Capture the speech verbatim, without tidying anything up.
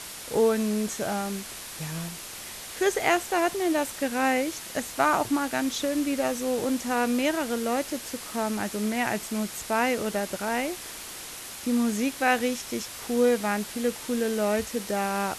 Und ähm, ja, fürs Erste hat mir das gereicht. Es war auch mal ganz schön, wieder so unter mehrere Leute zu kommen, also mehr als nur zwei oder drei. Die Musik war richtig cool, waren viele coole Leute da